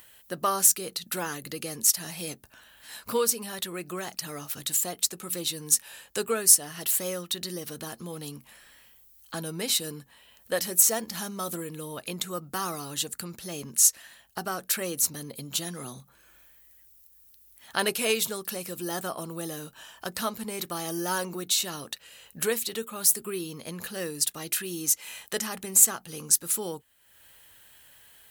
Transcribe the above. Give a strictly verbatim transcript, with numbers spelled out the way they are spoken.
The basket dragged against her hip, causing her to regret her offer to fetch the provisions the grocer had failed to deliver that morning, an omission that had sent her mother-in-law into a barrage of complaints about tradesmen in general. An occasional click of leather on willow, accompanied by a languid shout, drifted across the green enclosed by trees that had been saplings before.